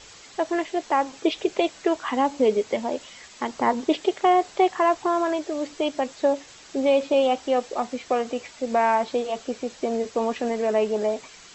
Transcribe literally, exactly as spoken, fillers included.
তখন আসলে তার দৃষ্টিতে একটু খারাপ হয়ে যেতে হয়। আর তার দৃষ্টিতে খারাপ হওয়া মানে তো বুঝতেই পারছো যে সেই একই অফিস পলিটিক্স বা সেই একই সিস্টেম, প্রমোশনের বেলায় গেলে